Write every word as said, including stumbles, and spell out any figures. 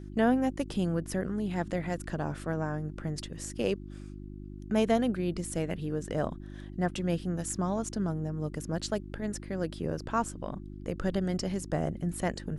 Knowing that the king would certainly have their heads cut off for allowing the prince to escape, they then agreed to say that he was ill, and after making the smallest among them look as much like Prince Curlicue as possible, they put him into his bed and sent to